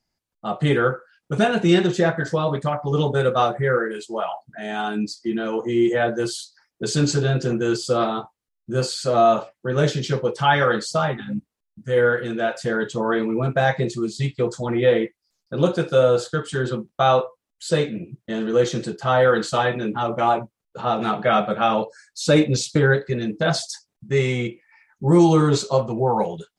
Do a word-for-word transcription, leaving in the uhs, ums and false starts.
uh, Peter. But then at the end of chapter twelve, we talked a little bit about Herod as well. And, you know, he had this this incident and this uh, this uh, relationship with Tyre and Sidon there in that territory. And we went back into Ezekiel twenty-eight and looked at the scriptures about Satan in relation to Tyre and Sidon and how God, how not God, but how Satan's spirit can infest the rulers of the world